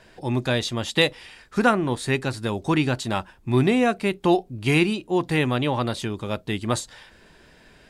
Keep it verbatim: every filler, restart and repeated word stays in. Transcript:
お迎えしまして、普段の生活で起こりがちな胸焼けと下痢をテーマにお話を伺っていきます。